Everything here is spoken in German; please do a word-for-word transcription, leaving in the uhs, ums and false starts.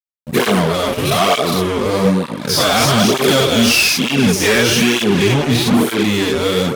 Genau, ja, also ähm, es war erstmal wirklich ein Spiel mit sehr schwierigen Gegnern, nicht nur für die äh,